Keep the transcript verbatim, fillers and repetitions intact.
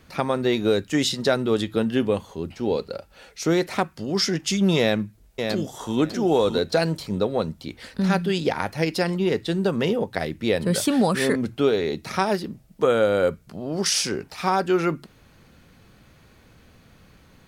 他们的一个最新战斗机跟日本合作的，所以它不是今年不合作的暂停的问题，它对亚太战略真的没有改变的，就是新模式。嗯、对，它呃不是，它就是。